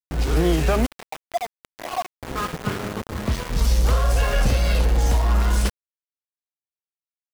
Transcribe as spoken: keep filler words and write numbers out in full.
你的。